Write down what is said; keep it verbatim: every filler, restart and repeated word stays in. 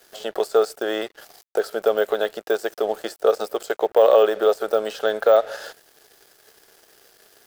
poselství, tak jsme tam jako nějaký test k tomu chystal, jsem to překopal, ale líbila se mi ta myšlenka.